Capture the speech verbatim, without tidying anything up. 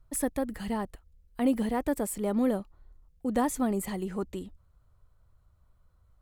सतत घरात आणि घरातच असल्यामुळं उदासवाणी झाली होती.